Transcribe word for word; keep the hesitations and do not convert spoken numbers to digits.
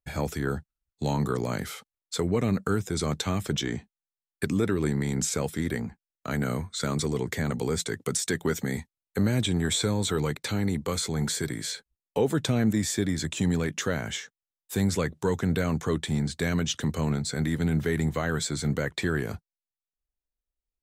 a healthier, longer life. So what on earth is autophagy? It literally means self-eating. I know, sounds a little cannibalistic, but stick with me. Imagine your cells are like tiny, bustling cities. Over time, these cities accumulate trash. Things like broken down proteins, damaged components, and even invading viruses and bacteria.